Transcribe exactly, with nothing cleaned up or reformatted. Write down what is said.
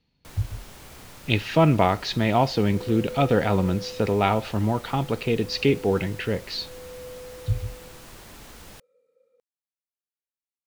A fun box may also include other elements that allow for more complicated skateboarding tricks.